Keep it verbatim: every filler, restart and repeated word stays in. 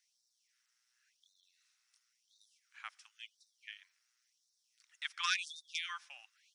have to link to Cain. If God is powerful,